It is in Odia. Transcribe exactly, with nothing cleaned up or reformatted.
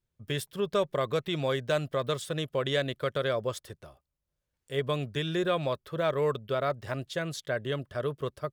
ବିସ୍ତୃତ ପ୍ରଗତି ମଇଦାନ ପ୍ରଦର୍ଶନୀ ପଡ଼ିଆ ନିକଟରେ ଅବସ୍ଥିତ ଏବଂ ଦିଲ୍ଲୀର ମଥୁରା ରୋଡ୍ ଦ୍ୱାରା ଧ୍ୟାନଚାନ୍ଦ୍ ଷ୍ଟାଡିୟମ୍ ଠାରୁ ପୃଥକ୍ ।